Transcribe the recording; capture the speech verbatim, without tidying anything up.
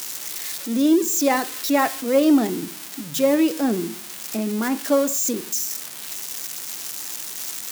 Lim Siak Kiat Raymond, Jerry Ng, and Michael Seet.